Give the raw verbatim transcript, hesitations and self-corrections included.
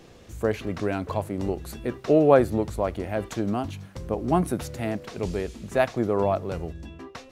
freshly ground coffee looks. It always looks like you have too much, but once it's tamped, it'll be at exactly the right level.